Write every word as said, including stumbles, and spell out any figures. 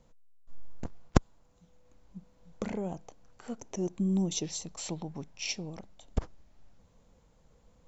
брат как ты относишься к слову черт